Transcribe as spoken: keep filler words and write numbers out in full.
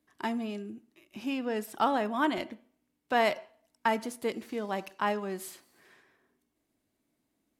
I mean, he was all I wanted, but I just didn't feel like I was